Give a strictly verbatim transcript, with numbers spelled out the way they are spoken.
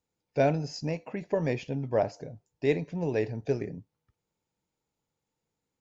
Found in the Snake Creek Formation of Nebraska, dating from the late Hemphillian.